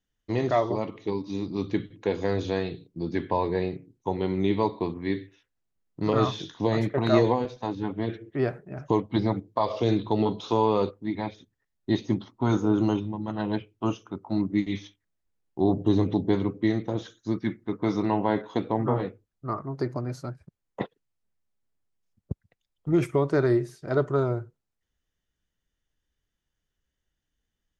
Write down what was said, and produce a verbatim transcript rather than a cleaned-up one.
Menos Acaba. claro que eles do tipo que arranjem, do tipo alguém com o mesmo nível que o devido, Não, mas que acho vem que por aí acaba. abaixo, estás a ver? Yeah, yeah. Se for, por exemplo, para a frente com uma pessoa que diga este este tipo de coisas, mas de uma maneira tosca, como diz o, por exemplo, o Pedro Pinto, acho que do tipo que a coisa não vai correr tão Não, bem. não, não tem condições. Mas pronto, era isso. Era para